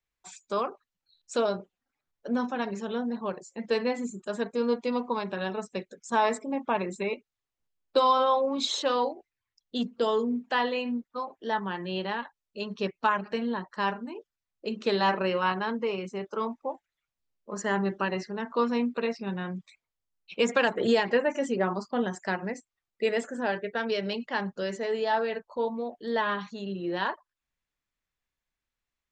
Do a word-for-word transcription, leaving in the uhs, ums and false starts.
Pastor, son, no, para mí son los mejores. Entonces necesito hacerte un último comentario al respecto. ¿Sabes que me parece todo un show y todo un talento la manera en que parten la carne, en que la rebanan de ese trompo? O sea, me parece una cosa impresionante. Espérate, y antes de que sigamos con las carnes, tienes que saber que también me encantó ese día ver cómo la agilidad